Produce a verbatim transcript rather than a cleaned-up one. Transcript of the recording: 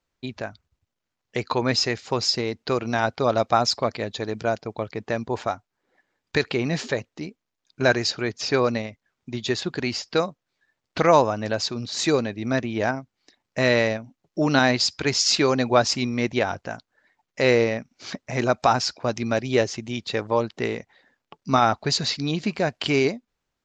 Vita. È come se fosse tornato alla Pasqua che ha celebrato qualche tempo fa, perché in effetti la risurrezione di Gesù Cristo trova nell'Assunzione di Maria eh, una espressione quasi immediata. È, è la Pasqua di Maria, si dice a volte, ma questo significa che